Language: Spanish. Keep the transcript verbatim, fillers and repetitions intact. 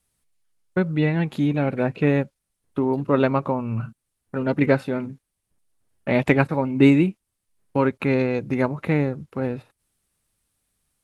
Pues bien, aquí la verdad es que tuve un problema con, con una aplicación, en este caso con Didi, porque digamos que pues